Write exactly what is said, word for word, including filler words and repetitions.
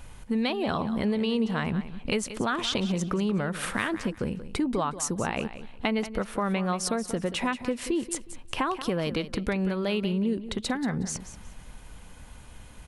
The male, in the meantime, is flashing his gleamer frantically two blocks away, and is performing all sorts of attractive feats, calculated to bring the lady newt to terms.